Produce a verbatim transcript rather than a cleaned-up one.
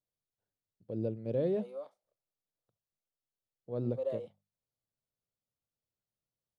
ولا المراية ايوه. ولا الكاميرا؟ المراية.